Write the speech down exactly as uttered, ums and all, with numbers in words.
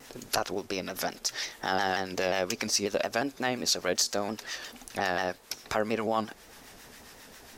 that will be an event. And uh, we can see the event name is a redstone uh, parameter one.